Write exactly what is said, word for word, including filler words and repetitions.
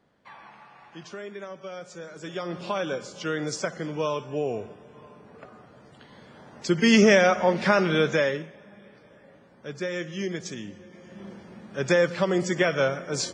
He trained in Alberta as a young pilot during the Second World War. To be here on Canada Day, a day of unity, a day of coming together as